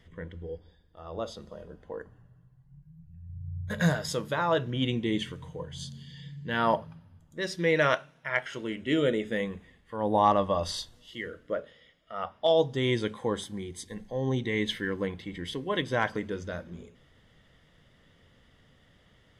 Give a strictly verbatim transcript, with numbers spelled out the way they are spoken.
printable uh, lesson plan report. So valid meeting days for course. Now, this may not actually do anything for a lot of us here, but uh, all days a course meets and only days for your linked teacher. So what exactly does that mean?